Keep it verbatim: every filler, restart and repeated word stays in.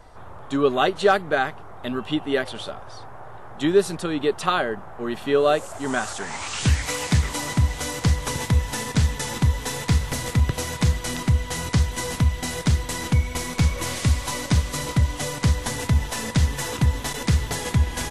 Do a light jog back and repeat the exercise. Do this until you get tired or you feel like you're mastering it.